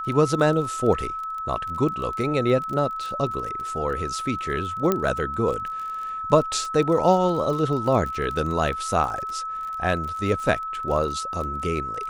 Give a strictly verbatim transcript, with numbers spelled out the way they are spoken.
He was a man of forty, not good-looking and yet not ugly, for his features were rather good, but they were all a little larger than life-size, and the effect was ungainly.